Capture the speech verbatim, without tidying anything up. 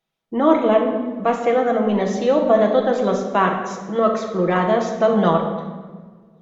Nordland va ser la denominació per a totes les parts no explorades del nord.